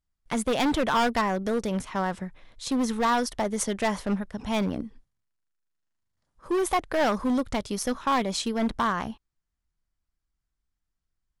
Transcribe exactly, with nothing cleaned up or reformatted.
As they entered Argyle Buildings, however, she was roused by this address from her companion. "Who is that girl who looked at you so hard as she went by?"